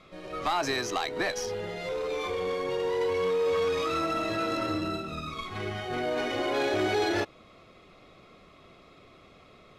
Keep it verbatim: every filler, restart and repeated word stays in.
Vases like this.